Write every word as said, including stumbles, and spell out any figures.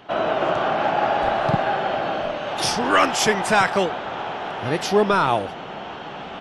Crunching tackle. And it's Ramal.